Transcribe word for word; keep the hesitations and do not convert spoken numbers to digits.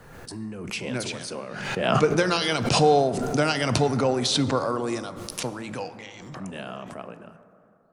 No chance, no whatsoever. Chance. Yeah, but they're not going to pull. They're not going to pull the goalie super early in a three-goal game. Probably. No, probably not.